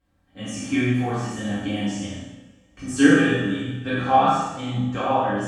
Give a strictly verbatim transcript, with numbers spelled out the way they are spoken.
and security forces in Afghanistan. Conservatively, the cost in dollars